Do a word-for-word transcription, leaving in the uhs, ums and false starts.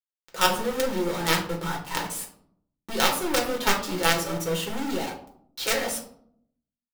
positive review on Apple Podcasts. We also love to talk to you guys on social media. Share us